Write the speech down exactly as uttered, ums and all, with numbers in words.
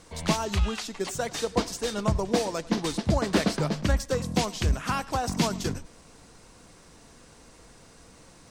Spy, you wish you could sex her, but you're standing on the wall like you was Poindexter. Next day's function, high class luncheon.